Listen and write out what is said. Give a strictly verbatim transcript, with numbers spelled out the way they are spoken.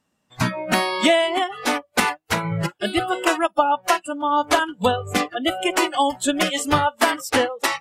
Yeah. And if I care about better more than wealth, and if getting old to me is more than stealth,